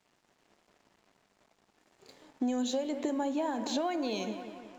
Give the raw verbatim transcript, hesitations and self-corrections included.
неужели ты моя джонни